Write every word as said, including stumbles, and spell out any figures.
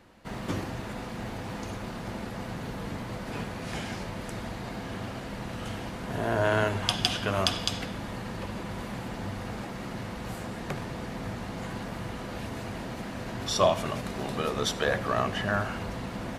And I'm just gonna soften up a little bit of this background here.